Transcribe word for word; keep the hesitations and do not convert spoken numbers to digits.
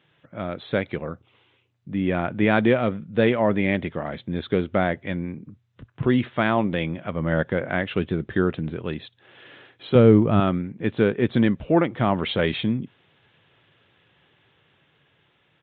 uh, secular, the uh, the idea of they are the Antichrist, and this goes back in pre-founding of America, actually to the Puritans at least. So um, it's a it's an important conversation.